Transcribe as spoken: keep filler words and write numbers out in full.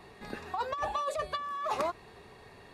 엄마 아빠 오셨다. 어?